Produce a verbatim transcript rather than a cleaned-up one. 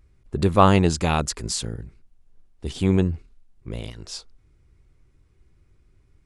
The divine is God's concern, the human, man's.